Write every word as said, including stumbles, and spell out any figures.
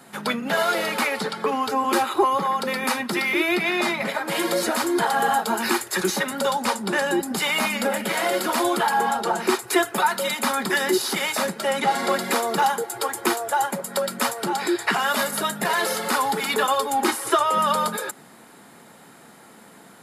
왜 나에게 자꾸 돌아오는지 미쳤나봐 자존심도 없는지 내게 돌아와 쳇바퀴 돌듯이 절대 안 볼 거라 하면서 다시 또 이러고 있어